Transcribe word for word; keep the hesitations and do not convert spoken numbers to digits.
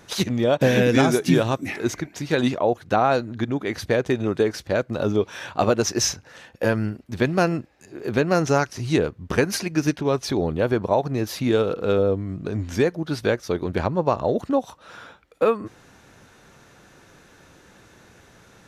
ja. Äh, Lars, ihr habt, es gibt sicherlich auch da genug Expertinnen und Experten, also, aber das ist, ähm, wenn man wenn man sagt, hier, brenzlige Situation, ja, wir brauchen jetzt hier ähm, ein sehr gutes Werkzeug und wir haben aber auch noch ähm,